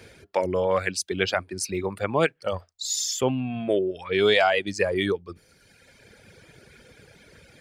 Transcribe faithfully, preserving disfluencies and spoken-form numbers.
fotball og helst spiller Champions League om fem år, ja. Så må jo jeg, hvis jeg gjør jobben